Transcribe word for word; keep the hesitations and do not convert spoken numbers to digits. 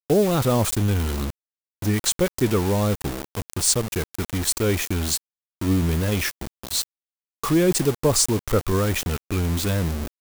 All that afternoon, the expected arrival of the subject of Eustatia's ruminations created a bustle of preparation at Bloom's End.